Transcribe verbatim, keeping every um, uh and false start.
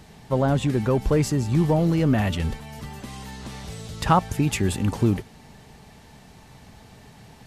allows you to go places you've only imagined. Top features include